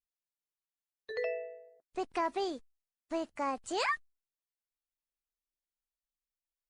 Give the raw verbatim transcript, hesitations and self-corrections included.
Pika-pee, Pikachu?